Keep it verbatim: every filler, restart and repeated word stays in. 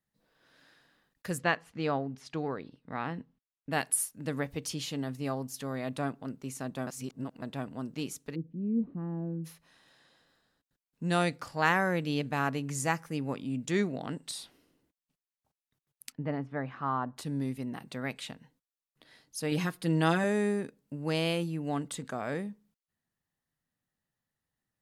Because that's the old story, right? That's the repetition of the old story. I don't want this, I don't see it, not I don't want this. But if you have no clarity about exactly what you do want, then it's very hard to move in that direction. So you have to know where you want to go